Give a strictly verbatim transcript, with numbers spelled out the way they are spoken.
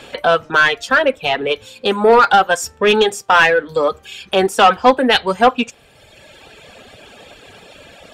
of my china cabinet in more of a spring inspired look, and so I'm hoping that will help you